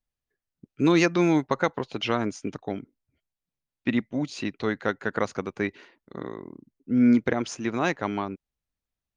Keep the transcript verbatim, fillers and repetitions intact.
Ну, я думаю, пока просто Giants на таком перепутье, той как как раз когда ты, э, не прям сливная команда.